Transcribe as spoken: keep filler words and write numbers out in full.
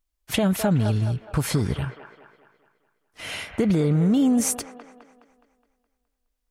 för en familj på fyra. Det blir minst